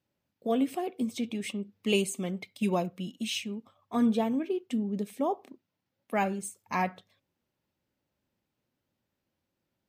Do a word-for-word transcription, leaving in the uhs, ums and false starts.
Qualified Institution Placement Q I P issue on January second with a floor price at